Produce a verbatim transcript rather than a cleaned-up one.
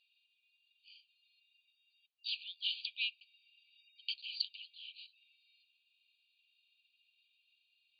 last week. At least I'll be alive.